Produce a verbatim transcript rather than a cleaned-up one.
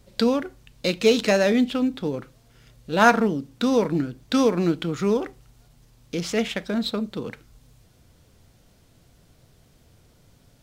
Tour et qu'il cada un son tour. La roue tourne, tourne toujours, et c'est chacun son tour.